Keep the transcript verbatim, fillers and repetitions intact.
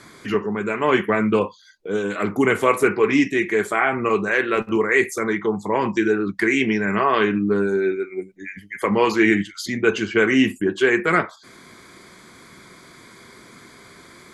come da noi, quando eh, alcune forze politiche fanno della durezza nei confronti del crimine, no? il, il, i famosi sindaci sceriffi, eccetera.